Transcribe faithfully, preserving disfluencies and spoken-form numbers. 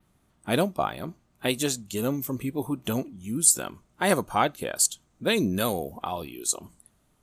I don't buy them. I just get them from people who don't use them. I have a podcast. They know I'll use them.